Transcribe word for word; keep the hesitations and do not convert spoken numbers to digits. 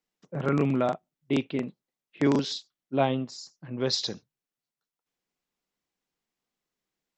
Yarralumla, Deakin, Hughes, Lines and Weston.